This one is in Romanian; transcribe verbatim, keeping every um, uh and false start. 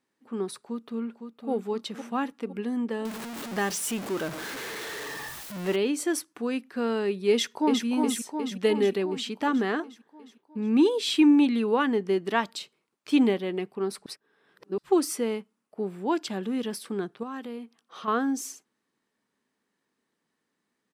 cunoscutul cu o voce foarte blândă, dar sigură. Vrei să spui că ești convins, ești convins de nereușita mea? Mii și milioane de draci, tinere necunoscut, puse cu vocea lui răsunătoare Hans